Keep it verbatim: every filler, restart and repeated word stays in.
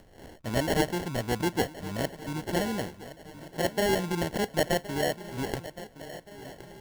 dengan itu sebagai buku minat misalnya data yang dimaksud dapat dilihat di atas.